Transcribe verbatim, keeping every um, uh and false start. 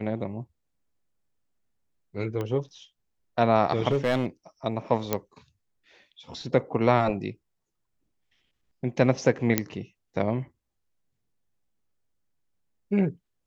بني ادم أهو. انت ما شفتش؟ انا انت ما شفت؟ حرفيا انا حافظك، شخصيتك كلها عندي، انت نفسك ملكي، تمام.